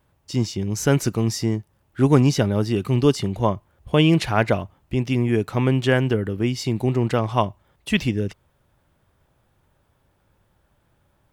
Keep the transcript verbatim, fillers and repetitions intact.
进行三次更新。如果你想了解更多情况，欢迎查找并订阅 Common Gender 的微信公众账号。具体的